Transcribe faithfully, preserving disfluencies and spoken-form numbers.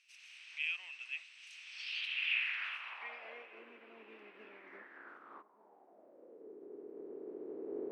ഗിയറും ഉണ്ട്.